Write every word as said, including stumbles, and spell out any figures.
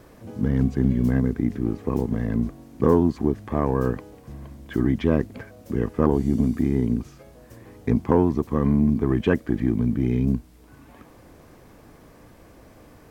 man's inhumanity to his fellow man. Those with power to reject their fellow human beings impose upon the rejected human being